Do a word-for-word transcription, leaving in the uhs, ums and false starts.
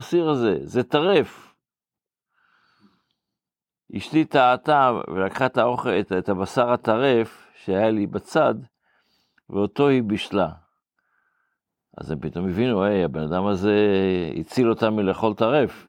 הסיר הזה, זה טרף. אשתי טעתה ולקחה את האוכל, את, את הבשר הטרף שהיה לי בצד, ואותו היא בישלה. אז הם פתאום הבינו, היי, הבן אדם הזה הציל אותם מלאכול טרף.